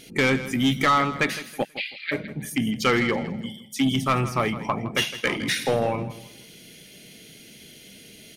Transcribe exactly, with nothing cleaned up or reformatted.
腳趾間的防壁是最容易滋生細菌的地方。